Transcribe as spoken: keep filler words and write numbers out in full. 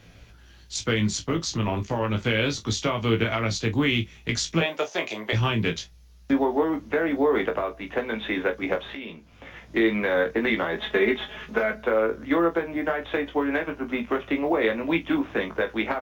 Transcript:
Spain's spokesman on foreign affairs, Gustavo de Aristegui, explained the thinking behind it. We were wor very worried about the tendencies that we have seen in uh, in the United States, that uh, Europe and the United States were inevitably drifting away, and we do think that we have